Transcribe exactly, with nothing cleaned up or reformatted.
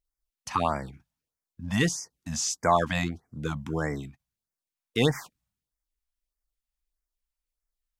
time. This is starving the brain. If